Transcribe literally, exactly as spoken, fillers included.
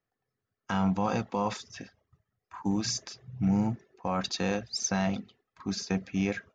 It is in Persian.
انواع بافت، پوست، مو، پارچه، سنگ، پوست پیر